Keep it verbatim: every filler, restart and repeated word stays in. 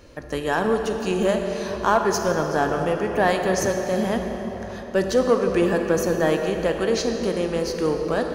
तैयार हो चुकी है। आप इसको रमज़ानों में भी ट्राई कर सकते हैं, बच्चों को भी बेहद पसंद आएगी। डेकोरेशन के लिए मैं इसके ऊपर